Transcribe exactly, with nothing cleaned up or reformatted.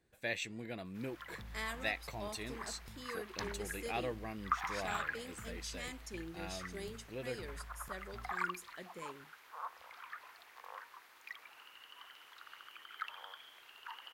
fashion, we're going to milk Arabs that content until the, the udder runs dry, as they say. Chanting their um, strange prayers several times a day.